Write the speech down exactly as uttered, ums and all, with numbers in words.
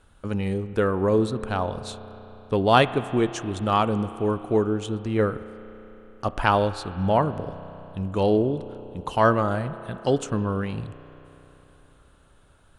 avenue there arose a palace, the like of which was not in the four quarters of the earth, a palace of marble, and gold, and carmine, and ultramarine.